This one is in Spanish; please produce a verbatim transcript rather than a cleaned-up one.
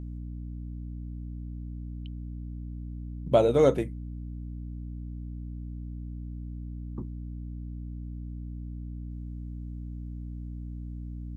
Vale, toca a ti.